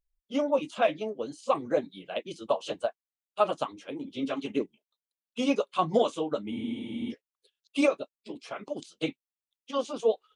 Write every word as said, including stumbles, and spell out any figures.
因为蔡英文上任以来一直到现在，他的掌权已经将近六年。第一个，他没收了民意；第二个，就全部指定，就是说